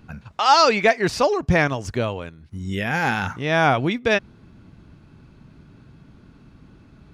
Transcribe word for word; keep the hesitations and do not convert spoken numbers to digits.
Oh, you got your solar panels going. Yeah. Yeah, we've been...